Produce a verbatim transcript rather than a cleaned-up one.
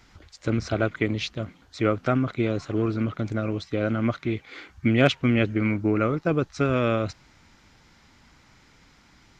څه مساله کې نشته چې یو هفته مخکې یا څلور ورځې مخکې ته ناروغستیا نه مخکې میاشت په میاشت به مو بولول ته به څه